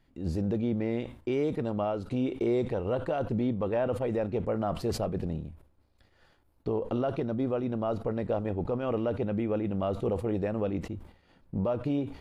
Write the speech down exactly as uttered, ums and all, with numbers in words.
ज़िंदगी में एक नमाज की एक रकात भी बग़ैर रफ़ा यदैन के पढ़ना आपसे साबित नहीं है। तो अल्लाह के नबी वाली नमाज़ पढ़ने का हमें हुक्म है, और अल्लाह के नबी वाली नमाज़ तो रफ़ा यदैन वाली थी। बाकी